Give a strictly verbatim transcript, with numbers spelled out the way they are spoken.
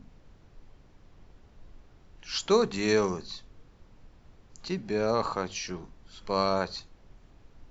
Что делать? Тебя хочу спать.